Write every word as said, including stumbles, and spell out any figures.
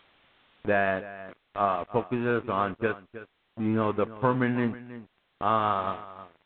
that uh, focuses on just, you know, the permanent uh,